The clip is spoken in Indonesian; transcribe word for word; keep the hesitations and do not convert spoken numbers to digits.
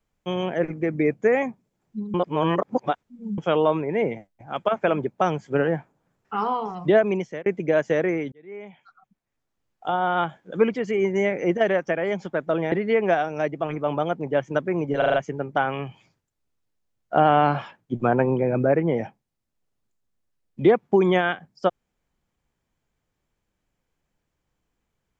L G B T menurut Mbak, film ini apa film Jepang sebenarnya. Oh. Dia mini seri tiga seri. Jadi uh, tapi lucu sih ini, itu ada caranya yang subtitlenya. Jadi dia nggak nggak Jepang-Jepang banget ngejelasin, tapi ngejelasin tentang uh, gimana nggambarinnya ya. Dia punya